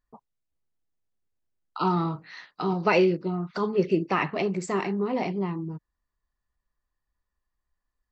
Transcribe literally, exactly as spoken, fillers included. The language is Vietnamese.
Ờ, ờ, vậy, ờ, công việc hiện tại của em thì sao? Em nói là em làm, ờ